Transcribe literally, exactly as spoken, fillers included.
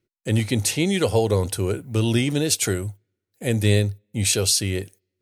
and you continue to hold on to it, believing it's true, and then you shall see it